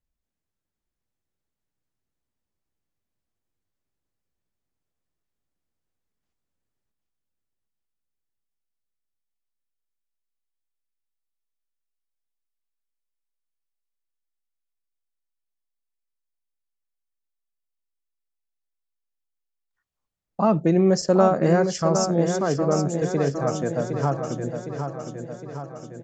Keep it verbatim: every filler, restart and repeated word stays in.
Abi benim mesela Abi benim eğer mesela şansım eğer olsaydı ben şansım müstakil ev olsaydı ben tercih ederdim müstakil ev her tercih türlü. ederdim.